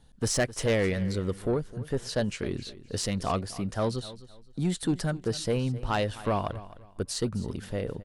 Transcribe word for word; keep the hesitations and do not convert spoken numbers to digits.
The sectarians of the fourth and fifth centuries, as Saint Augustine tells us, used to attempt the same pious fraud, but signally failed.